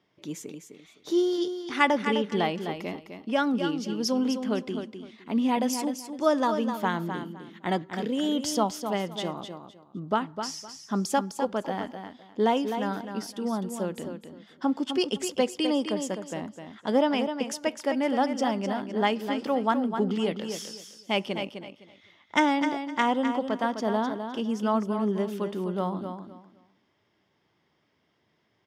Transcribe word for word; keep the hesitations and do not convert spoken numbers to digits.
He had a great life, okay? Young age, he was only thirty, and he had a super loving family and a great software job. But हम सबको पता है, life ना is too uncertain. हम कुछ भी expect ही नहीं कर सकते हैं. अगर हम expect करने लग जाएंगे ना, life will throw one googly at us. है कि नहीं? And Aaron को पता चला कि he's not going to live for too long.